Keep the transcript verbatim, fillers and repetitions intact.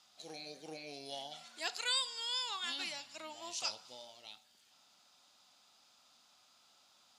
krungu-krungu wong. Ya krungu, aku ya krungu kok. Sopo ora?